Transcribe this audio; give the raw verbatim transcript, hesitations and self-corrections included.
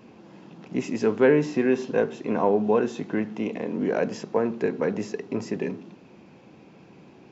this is A very serious lapse in our border security and we are disappointed by this incident